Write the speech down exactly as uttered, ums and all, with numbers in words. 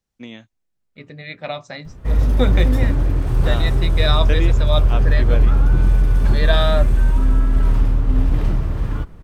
नहीं है। इतनी भी खराब साइंस तो नहीं है। चलिए हाँ। ठीक है, आप चलिए, ऐसे सवाल पूछ रहे आपकी हैं तो बारी। मेरा